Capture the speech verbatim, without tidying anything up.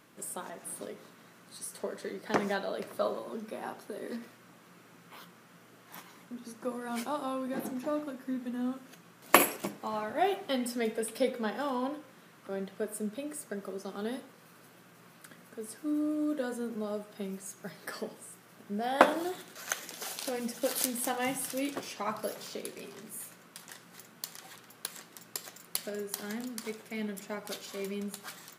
the sides, like, it's just torture. You kind of got to, like, fill a little gap there. And just go around. Uh-oh, we got some chocolate creeping out. Alright, and to make this cake my own, I'm going to put some pink sprinkles on it. Because who doesn't love pink sprinkles? And then I'm going to put some semi-sweet chocolate shavings. Because I'm a big fan of chocolate shavings.